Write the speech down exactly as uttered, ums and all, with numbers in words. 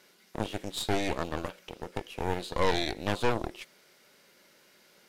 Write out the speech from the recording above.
As you can see on the left of the picture is a nozzle which